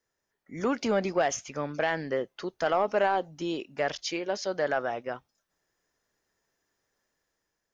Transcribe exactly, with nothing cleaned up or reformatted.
L'ultimo di questi comprende tutta l'opera di Garcilaso de la Vega.